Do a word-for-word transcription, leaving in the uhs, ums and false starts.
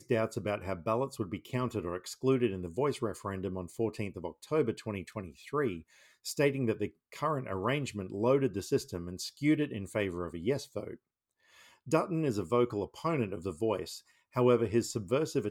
doubts about how ballots would be counted or excluded in the voice referendum on fourteenth of October twenty twenty-three, stating that the current arrangement loaded the system and skewed it in favour of a yes vote. Dutton is a vocal opponent of the voice. However, his subversive